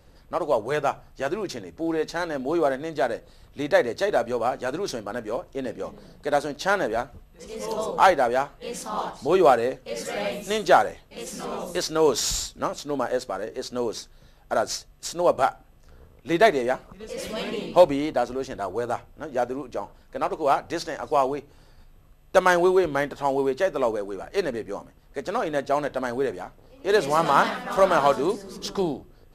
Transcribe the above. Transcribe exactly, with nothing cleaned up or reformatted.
နောက်တစ်ခုက weather ရာသီဥတုအခြေအနေပူတယ်ချမ်းတယ်မိုးရွာတယ်နှင်းကြတယ်လေတိုက်တယ်ကြိုက်တာပြောပါရာသီဥတုဆိုရင်ဘာနဲ့ပြော in နဲ့ပြောကဲဒါဆိုရင်ချမ်းတယ်ဗျာ အိုက်တာဗျာ မိုးရွာတယ်နှင်းကြတယ် it snows နော် snow မှာ s ပါတယ် it snows အဲ့ဒါ snow ကဘာလေတိုက်တယ်ဗျာဟုတ်ပြီဒါဆိုလို့ရှိရင်ဒါ weather နော်ရာသီဥတုအကြောင်းကဲနောက်တစ်ခုက distance အကွာဝေးတမိုင်ဝေးဝေးမိုင်တစ်ထောင်ဝေးဝေးကြိုက်တဲ့လောက်ပဲဝေးပါ it နဲ့ပြောရမယ်ကဲကျွန်တော်အိမ်နဲ့ကျောင်းနဲ့တမိုင်ဝေးတယ်ဗျာ it is one mile from my house to school